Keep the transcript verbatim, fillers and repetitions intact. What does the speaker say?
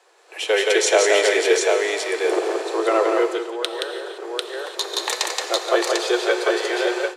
Show you just how easy it is. How easy it is. So we're going to remove the door here. Door here. Place the chip into the unit.